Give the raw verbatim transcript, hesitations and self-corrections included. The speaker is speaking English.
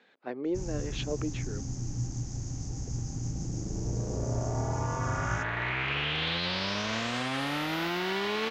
I mean that it shall be true.